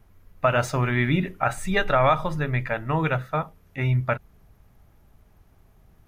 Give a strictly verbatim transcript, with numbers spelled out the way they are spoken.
Para sobrevivir hacía trabajos de mecanógrafa e impartía clases de matemáticas.